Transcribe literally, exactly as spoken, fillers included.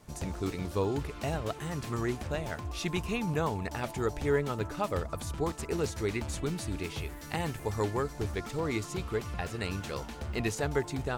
including Vogue, Elle, and Marie Claire. She became known after appearing on the cover of Sports Illustrated swimsuit issue and for her work with Victoria's Secret as an angel. In December two thousand